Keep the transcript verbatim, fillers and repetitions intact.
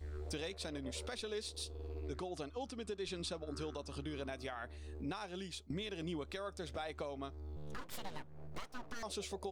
Drake zijn er nu specialists. De Gold en Ultimate Editions hebben onthuld dat er gedurende het jaar na release meerdere nieuwe characters bijkomen. Passes voor